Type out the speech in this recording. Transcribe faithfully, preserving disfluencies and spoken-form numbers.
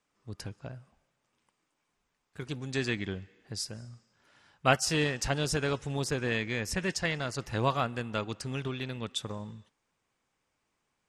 못할까요? 그렇게 문제제기를 했어요. 마치 자녀 세대가 부모 세대에게 세대 차이 나서 대화가 안 된다고 등을 돌리는 것처럼